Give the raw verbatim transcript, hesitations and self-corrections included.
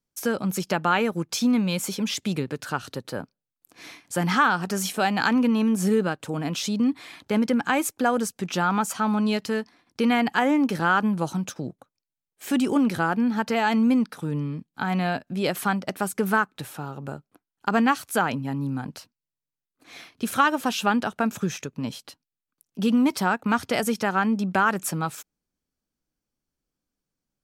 und sich dabei routinemäßig im Spiegel betrachtete. Sein Haar hatte sich für einen angenehmen Silberton entschieden, der mit dem Eisblau des Pyjamas harmonierte, den er in allen geraden Wochen trug. Für die ungeraden hatte er einen Mintgrünen, eine, wie er fand, etwas gewagte Farbe. Aber nachts sah ihn ja niemand. Die Frage verschwand auch beim Frühstück nicht. Gegen Mittag machte er sich daran, die Badezimmer